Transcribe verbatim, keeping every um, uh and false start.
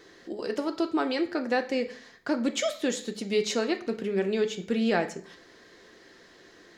У это вот тот момент, когда ты как бы чувствуешь, что тебе человек, например, не очень приятен.